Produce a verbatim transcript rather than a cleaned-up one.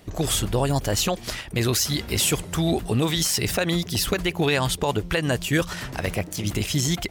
courses d'orientation, mais aussi et surtout aux novices et familles qui souhaitent découvrir un sport de pleine nature avec activité physique